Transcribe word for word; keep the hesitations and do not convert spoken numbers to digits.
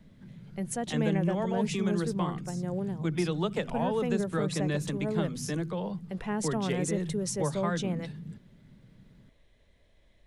in such a and manner the normal that the human response by no one else, would be to look at all of this brokenness and become cynical and passed or on jaded as if to assist or hardened. Janet.